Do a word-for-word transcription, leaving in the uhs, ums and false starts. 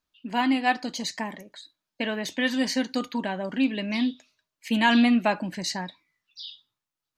Va negar tots els càrrecs, però després de ser torturada horriblement, finalment va confessar.